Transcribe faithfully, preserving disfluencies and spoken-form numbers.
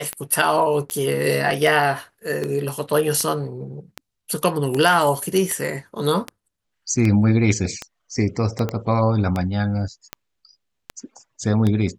He escuchado que allá eh, los otoños son, son como nublados, grises, ¿o no? Sí, muy grises. Sí, todo está tapado en las mañanas, se ve muy gris.